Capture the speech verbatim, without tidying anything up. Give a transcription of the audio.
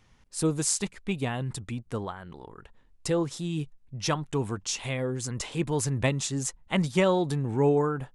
So the stick began to beat the landlord, till he jumped over chairs and tables and benches, and yelled and roared.